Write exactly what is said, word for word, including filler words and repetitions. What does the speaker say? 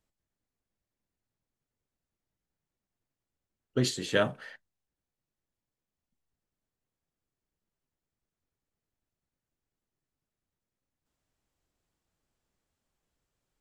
Richtig, ja.